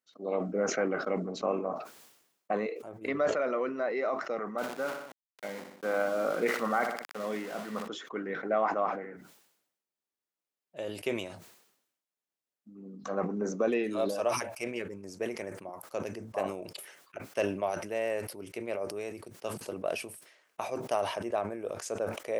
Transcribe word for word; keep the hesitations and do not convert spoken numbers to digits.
ربنا يسهلك يا رب ان شاء الله. يعني ايه مثلا لو قلنا ايه اكتر ماده كانت رخمه معاك في الثانويه قبل ما تخش الكليه؟ خليها واحده واحده كده. الكيمياء. انا بالنسبه لي بصراحه الكيمياء بالنسبه لي كانت معقده جدا، وحتى المعادلات والكيمياء العضويه دي كنت افضل بقى اشوف احط على الحديد اعمل له اكسده بكام